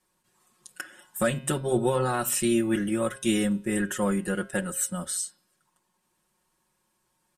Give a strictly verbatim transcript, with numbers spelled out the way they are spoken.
Faint o bobl aeth i wylio'r gêm bêl-droed ar y penwythnos?